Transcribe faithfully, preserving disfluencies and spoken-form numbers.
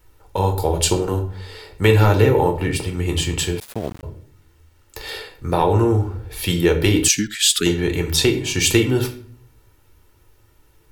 og gråtoner, men har lav opløsning med hensyn til form. Magno fire B tyk stribe M T systemet